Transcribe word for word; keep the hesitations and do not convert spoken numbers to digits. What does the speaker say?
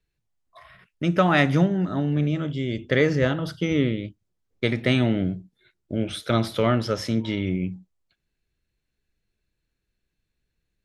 Então, é de um, é um menino de treze anos que ele tem um, uns transtornos, assim, de...